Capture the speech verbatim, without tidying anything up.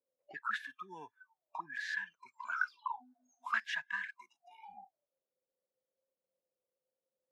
e questo tuo pulsante corpo faccia parte di te.